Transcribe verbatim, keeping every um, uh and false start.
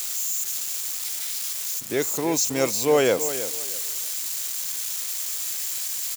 Бехруз Мерзоев.